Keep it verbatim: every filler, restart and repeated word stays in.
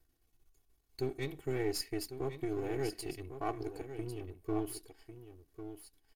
To increase his popularity in public opinion polls,